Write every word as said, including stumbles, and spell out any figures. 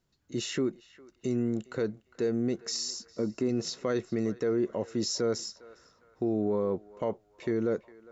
issued indictments against five military officers who were popular